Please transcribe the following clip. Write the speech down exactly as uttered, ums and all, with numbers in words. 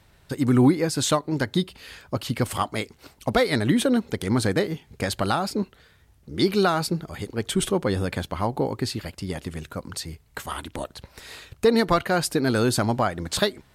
Så evaluerer sæsonen, der gik, og kigger fremad. Og bag analyserne, der gemmer sig i dag, Kasper Larsen, Mikkel Larsen og Henrik Tustrup, og jeg hedder Kasper Haugaard og kan sige rigtig hjertelig velkommen til Kvart i Bold. Den her podcast den er lavet i samarbejde med tre.